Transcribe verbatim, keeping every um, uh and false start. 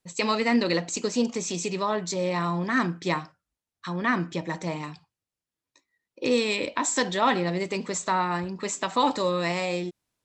Stiamo vedendo che la psicosintesi si rivolge a un'ampia, a un'ampia platea. E Assaggioli, la vedete in questa, in questa foto, è il